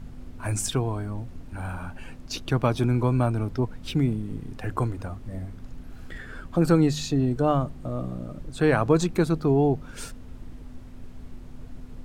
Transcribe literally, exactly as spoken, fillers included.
안쓰러워요. 아, 지켜봐주는 것만으로도 힘이 될 겁니다. 예. 황성희 씨가 어, 저희 아버지께서도